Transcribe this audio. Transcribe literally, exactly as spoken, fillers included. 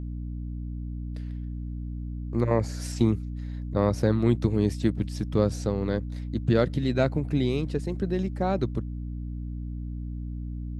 Nossa, sim. Nossa, é muito ruim esse tipo de situação, né? E pior que lidar com cliente é sempre delicado,